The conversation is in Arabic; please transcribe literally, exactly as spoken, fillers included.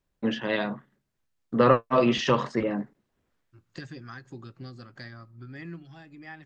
مش هيعرف. ده رأيي الشخصي يعني. متفق معاك في وجهة نظرك، ايوه، بما انه مهاجم يعني